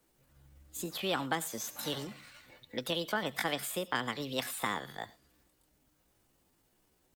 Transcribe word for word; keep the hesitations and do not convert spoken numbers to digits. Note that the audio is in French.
Situé en Basse-Styrie, le territoire est traversé par la rivière Save.